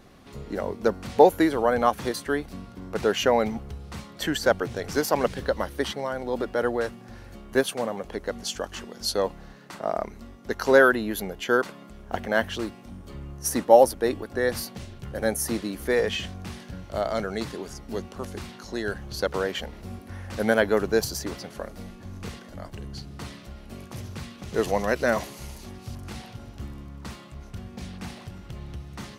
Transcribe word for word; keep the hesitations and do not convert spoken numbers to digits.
you know, they're, both these are running off history, but they're showing two separate things. This I'm going to pick up my fishing line a little bit better with. This one I'm going to pick up the structure with. So um, the clarity using the chirp, I can actually see balls of bait with this and then see the fish uh, underneath it with, with perfect clear separation. And then I go to this to see what's in front of me with the Panoptix. There's one right now.